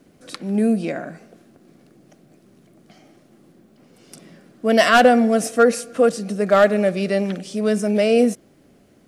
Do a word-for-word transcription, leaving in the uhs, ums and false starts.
new year. When Adam was first put into the Garden of Eden, he was amazed